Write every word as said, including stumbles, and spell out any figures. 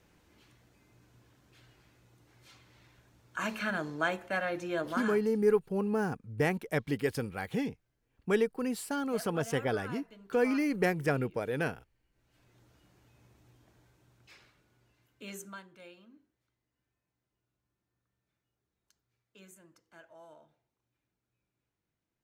I kind of like that idea a lot. कि मैले मेरो फोनमा ब्याङ्क एप्लिकेसन राखेँ, मैले कुनै सानो समस्याका लागि कहिल्यै ब्याङ्क जानु परेन। Is mundane? Isn't at all.